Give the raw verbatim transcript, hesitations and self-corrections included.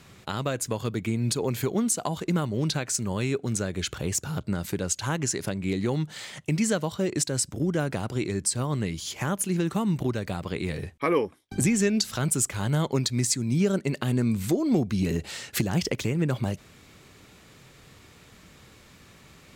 Arbeitswoche beginnt und für uns auch immer montags neu unser Gesprächspartner für das Tagesevangelium. In dieser Woche ist das Bruder Gabriel Zörnig. Herzlich willkommen, Bruder Gabriel. Hallo. Sie sind Franziskaner und missionieren in einem Wohnmobil. Vielleicht erklären wir noch mal